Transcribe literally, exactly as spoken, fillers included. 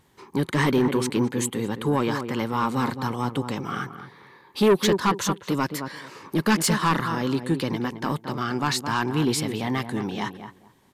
jotka hädin tuskin pystyivät huojahtelevaa vartaloa tukemaan. Hiukset hapsottivat ja katse harhaili kykenemättä ottamaan vastaan viliseviä näkymiä.